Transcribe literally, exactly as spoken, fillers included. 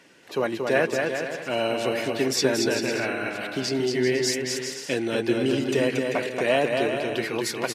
Actualiteit. Uh, voor gekend zijn uh, verkiezingen geweest en uh, de militaire partij, de, de, de grootste partij